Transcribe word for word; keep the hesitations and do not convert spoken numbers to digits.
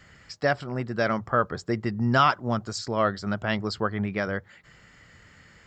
definitely did that on purpose. They did not want the Slargs and the Panglis working together.